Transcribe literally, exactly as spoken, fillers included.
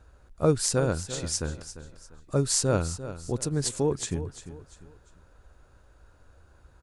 "Oh, sir," she said, "oh, sir, what a misfortune!"